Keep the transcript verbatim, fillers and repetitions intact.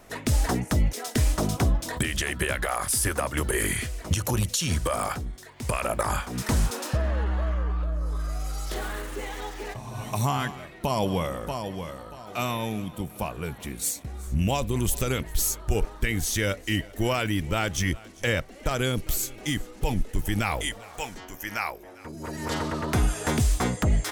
D J P H C W B, de Curitiba, Paraná. Hard Power, Power, alto-falantes, módulos Taramps, potência e qualidade é Taramps e ponto final. E ponto final.